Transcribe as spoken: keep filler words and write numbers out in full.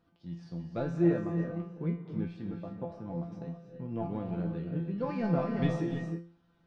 Qui sont basés à Marseille, oui, qui oui. ne filment pas forcément Marseille, non. Loin de là d'ailleurs. Non, il y en a. Il y en Mais c'est